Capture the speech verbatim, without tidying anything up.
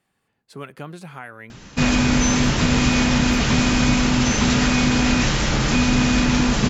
So when it comes to hiring,